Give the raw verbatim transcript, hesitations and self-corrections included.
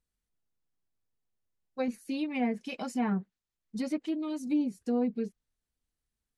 Pues sí, mira, es que, o sea, yo sé que no has visto y pues